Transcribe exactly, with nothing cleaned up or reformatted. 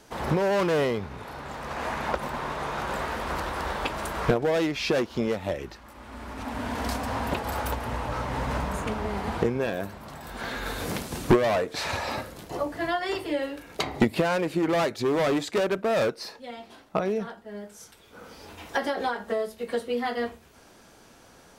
Morning. Now, why are you shaking your head? It's in there. In there? Right. Oh, can I leave you? You can if you like to. Are you scared of birds? Yeah. Are you? I like birds. I don't like birds because we had a